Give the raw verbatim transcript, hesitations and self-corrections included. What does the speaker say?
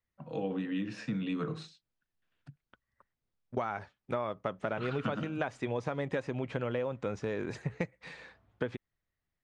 o vivir sin libros. Guau, no, pa- para mí es muy fácil, lastimosamente hace mucho no leo, entonces